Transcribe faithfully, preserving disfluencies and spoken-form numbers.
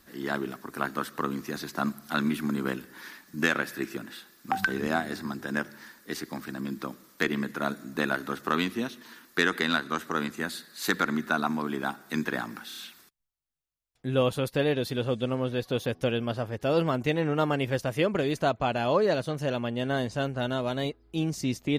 y Ávila, porque las dos provincias están al mismo nivel de restricciones. Nuestra idea es mantener ese confinamiento perimetral de las dos provincias, pero que en las dos provincias se permita la movilidad entre ambas. Los hosteleros y los autónomos de estos sectores más afectados mantienen una manifestación prevista para hoy a las once de la mañana en Santa Ana. Van a insistir